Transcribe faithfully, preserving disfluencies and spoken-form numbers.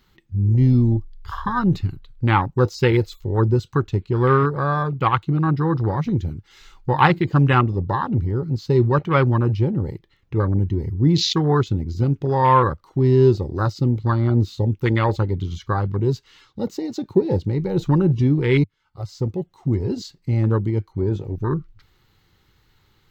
new content. Now, let's say it's for this particular uh, document on George Washington. Well, I could come down to the bottom here and say, what do I want to generate? Do I want to do a resource, an exemplar, a quiz, a lesson plan, something else I get to describe what it is? Let's say it's a quiz. Maybe I just want to do a, a simple quiz, and there'll be a quiz over